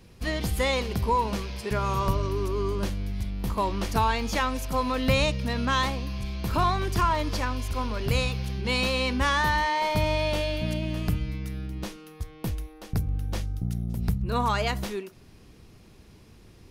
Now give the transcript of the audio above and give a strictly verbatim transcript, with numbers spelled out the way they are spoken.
For selvkontroll. Kom, ta en chans, kom og lek med meg. Kom, ta en chans, kom og lek med meg. Nå har jeg full